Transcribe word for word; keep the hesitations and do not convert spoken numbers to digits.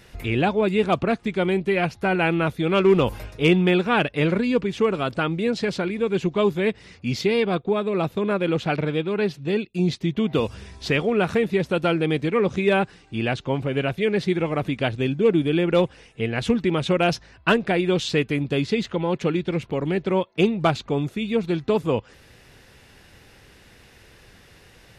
El agua llega prácticamente hasta la Nacional uno. En Melgar, el río Pisuerga también se ha salido de su cauce y se ha evacuado la zona de los alrededores del instituto. Según la Agencia Estatal de Meteorología y las confederaciones hidrográficas del Duero y del Ebro, en las últimas horas han caído setenta y seis coma ocho litros por metro en Vasconcillos del Tozo.